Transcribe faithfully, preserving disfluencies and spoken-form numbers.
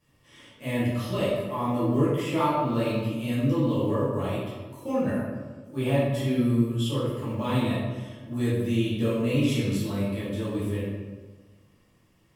and click on the workshop link in the lower right corner. We had to sort of combine it with the donations link until we figured